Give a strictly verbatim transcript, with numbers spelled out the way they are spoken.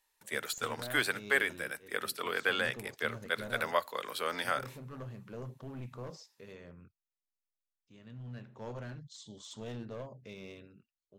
tiedustelu, mutta kyllä se nyt perinteinen tiedustelu edelleenkin, perinteinen vakoilu, se on ihan... Por ejemplo, los empleados públicos eh, tienen un, cobran su sueldo en